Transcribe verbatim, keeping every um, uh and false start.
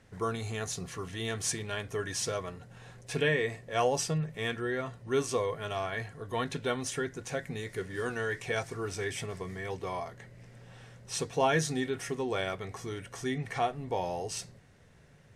Bernie Hansen for V M C nine thirty-seven. Today, Allison, Andrea, Rizzo, and I are going to demonstrate the technique of urinary catheterization of a male dog. Supplies needed for the lab include clean cotton balls,